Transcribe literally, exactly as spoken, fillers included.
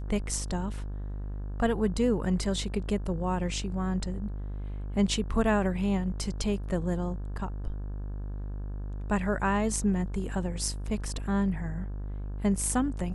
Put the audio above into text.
thick stuff, but it would do until she could get the water she wanted, and she put out her hand to take the little cup. But her eyes met the others fixed on her, and something